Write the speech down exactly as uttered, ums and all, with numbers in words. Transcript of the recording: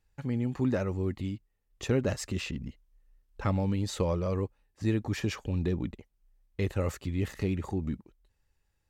میلیون پول در آوردی؟ چرا دست کشیدی؟ تمام این سوالا رو زیر گوشش خونده بودیم. اعترافگیری خیلی خوبی بود.